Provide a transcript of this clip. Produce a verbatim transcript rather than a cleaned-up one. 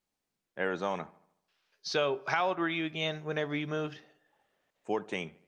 Arizona. So how old were you again whenever you moved? fourteen.